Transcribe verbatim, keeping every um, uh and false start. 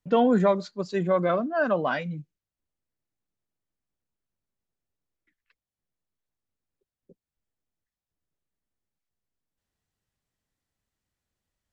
Então, os jogos que você jogava não eram online.